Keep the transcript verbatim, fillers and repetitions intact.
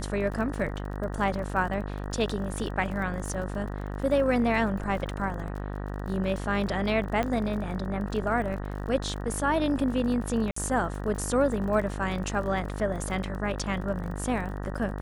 for your comfort," replied her father, taking a seat by her on the sofa, for they were in their own private parlor. "You may find unaired bed linen and an empty larder, which, beside inconveniencing yourself, would sorely mortify and trouble Aunt Phyllis and her right-hand woman, Sarah, the cook.